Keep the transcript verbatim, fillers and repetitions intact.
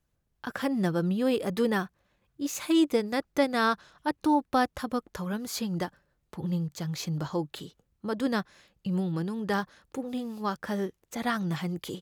ꯑꯈꯟꯅꯕ ꯃꯤꯑꯣꯏ ꯑꯗꯨꯅ ꯏꯁꯩꯗ ꯅꯠꯇꯅ ꯑꯇꯣꯞꯄ ꯊꯕꯛ ꯊꯧꯔꯝꯁꯤꯡꯗ ꯄꯨꯛꯅꯤꯡ ꯆꯪꯁꯤꯟꯕ ꯍꯧꯈꯤ, ꯃꯗꯨꯅ ꯏꯃꯨꯡ ꯃꯅꯨꯡꯗ ꯄꯨꯛꯅꯤꯡ ꯋꯥꯈꯜ ꯆꯔꯥꯡꯅꯍꯟꯈꯤ꯫